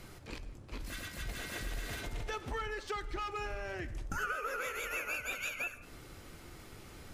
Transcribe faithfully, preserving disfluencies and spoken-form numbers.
The British are coming!